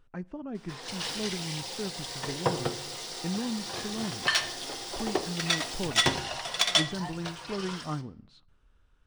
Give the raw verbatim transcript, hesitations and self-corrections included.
I thought I could see floating on the surface of the water enormous piranhas, free in remote ports, resembling floating islands.